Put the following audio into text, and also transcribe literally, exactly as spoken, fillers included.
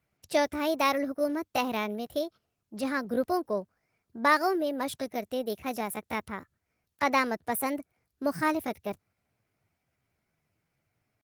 چوتھائی دارالحکومت تہران میں تھے، جہاں گروپوں کو باغوں میں مشق کرتے دیکھا جا سکتا تھا۔ قدامت پسند مخالفت کر